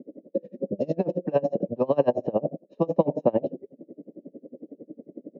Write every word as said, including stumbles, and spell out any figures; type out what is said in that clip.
dix-neuf place de Ralassa, soixante-cinq,